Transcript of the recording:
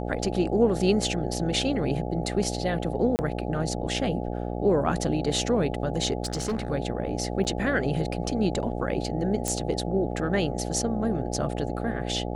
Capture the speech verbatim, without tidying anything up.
Practically all of the instruments and machinery had been twisted out of all recognisable shape, or utterly destroyed by the ship's disintegrator rays, which apparently had continued to operate in the midst of its warped remains for some moments after the crash.